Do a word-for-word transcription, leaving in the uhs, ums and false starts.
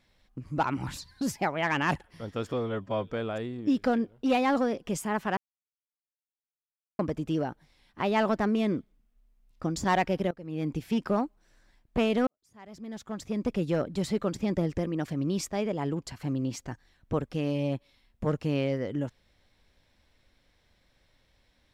vamos, o sea, voy a ganar. Entonces con el papel ahí... Y, con, y hay algo de, que Sara Farah competitiva. Hay algo también con Sara que creo que me identifico, pero Sara es menos consciente que yo. Yo soy consciente del término feminista y de la lucha feminista, porque, porque los...